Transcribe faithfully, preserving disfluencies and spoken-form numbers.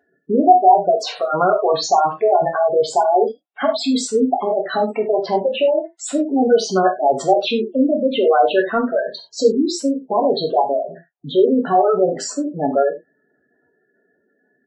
Need a bed that's firmer or softer on either side? Helps you sleep at a comfortable temperature? Sleep Number Smart Beds let you individualize your comfort, so you sleep better together. J D Power ranks Sleep Number